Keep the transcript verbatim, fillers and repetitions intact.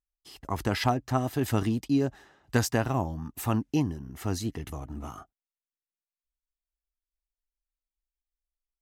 Auf der Schalttafel verriet ihr, dass der Raum von innen versiegelt worden war.